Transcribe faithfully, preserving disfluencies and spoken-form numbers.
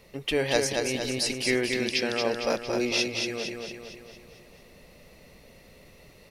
Inter has medium security in general by publishing